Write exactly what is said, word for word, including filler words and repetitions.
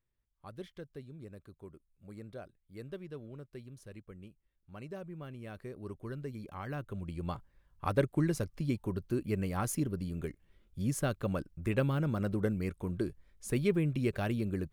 அதிர்ஷ்டத்தையும் எனக்குக் கொடு முயன்றால் எந்தவித ஊனத்தையும் சரிபண்ணி மனிதாபிமானியாக ஒரு குழந்தையை ஆளாக்க முடியுமா அதற்குள்ள சக்தியைக் கொடுத்து என்னை ஆசீர்வதியுங்கள் ஈசா கமல் திடமான மனதுடன் மேற்கொண்டு செய்ய வேண்டிய காரியங்களுக்கு.